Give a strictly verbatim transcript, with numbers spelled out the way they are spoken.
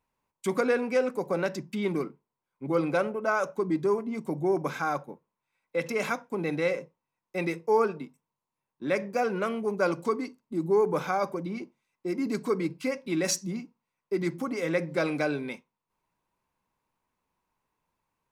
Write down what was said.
cukalel ngel koko nati piindol ngol ganduɗa koɓi dowɗi ko goobo haako ete hakkunde nde e nde olɗi leggal nangungal koɓi ɗi goobo haako ɗi e ɗiɗi koɓi keɗɗi lesɗi e ɗi puɗi e leggal ngal ne.